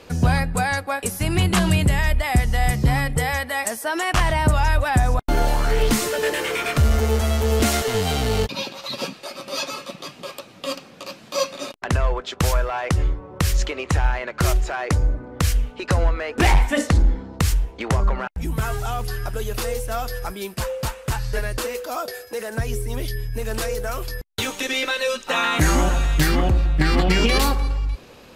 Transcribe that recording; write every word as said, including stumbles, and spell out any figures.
Work, work, work. You see me do me dirt, dirt, dirt, dirt, dirt, dirt. That's all me better work, work, work. I know what your boy like. Skinny tie and a cuff tight. He gon' make breakfast. You walk around. You mouth off, I blow your face off. I mean, then I take off. Nigga, now you see me. Nigga, now you don't. You could be my new thing.